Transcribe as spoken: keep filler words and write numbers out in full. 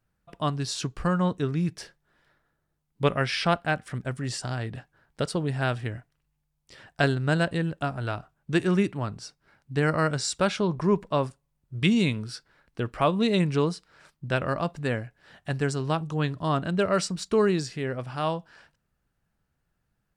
on the supernal elite, but are shot at from every side. That's what we have here. Al-Mala'il A'la, the elite ones. There are a special group of beings, they're probably angels, that are up there. And there's a lot going on. And there are some stories here of how